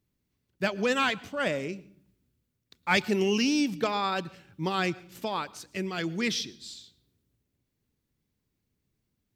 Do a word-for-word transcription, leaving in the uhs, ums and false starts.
That when I pray, I can leave God my thoughts and my wishes.